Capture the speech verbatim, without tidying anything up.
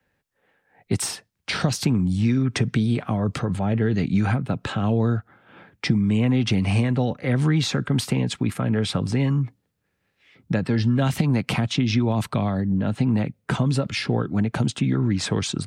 It's trusting you to be our provider, that you have the power to manage and handle every circumstance we find ourselves in, that there's nothing that catches you off guard, nothing that comes up short when it comes to your resources,